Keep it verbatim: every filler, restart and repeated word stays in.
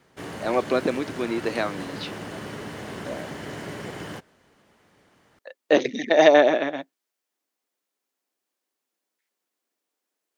É uma planta muito bonita realmente. É.